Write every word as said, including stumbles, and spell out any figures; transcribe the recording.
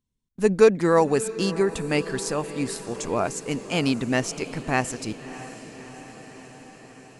The good girl was eager to make herself useful to us in any domestic capacity.